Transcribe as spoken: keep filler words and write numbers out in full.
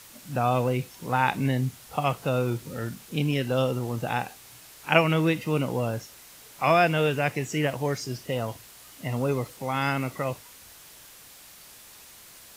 Dolly, Lightning, Paco, or any of the other ones. I I don't know which one it was. All I know is I could see that horse's tail, and we were flying across